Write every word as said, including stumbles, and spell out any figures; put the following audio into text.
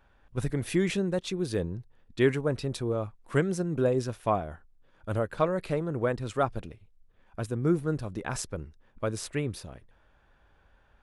With the confusion that she was in, Deirdre went into a crimson blaze of fire, and her colour came and went as rapidly as the movement of the aspen by the stream side.